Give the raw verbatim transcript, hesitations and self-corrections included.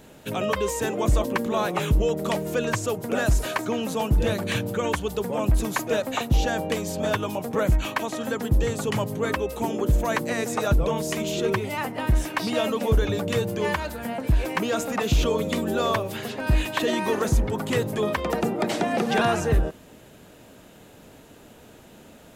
Another send WhatsApp reply. Woke up feeling so blessed. Goons on deck, girls with the one-two step. Champagne smell on my breath. Hustle every day so my bread will come with fried eggs. See, I don't see shaking. Me, I no go relegate though. Me, I still they showing you love. Shall you go reciprocate though? Jazzy.